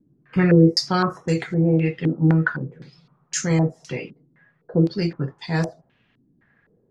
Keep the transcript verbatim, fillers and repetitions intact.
In response, they created their own country, Trans-State, complete with passports